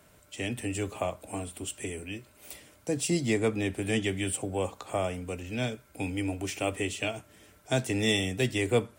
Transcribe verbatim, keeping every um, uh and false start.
젠 튼주카 관스투스 페요리 다치 예갑네 표정 접유 속과 카 임버리나 미몽부스타 페샤 아티네 다 예갑